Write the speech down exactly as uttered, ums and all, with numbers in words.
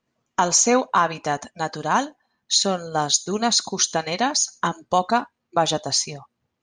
El seu hàbitat natural són les dunes costaneres amb poca vegetació.